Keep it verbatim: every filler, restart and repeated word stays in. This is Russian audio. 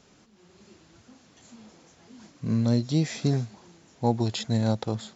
найди фильм облачный атлас